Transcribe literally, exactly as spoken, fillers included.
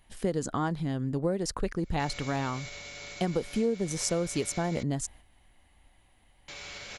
fit is on him, the word is quickly passed around, and but few of his associates find it necessary.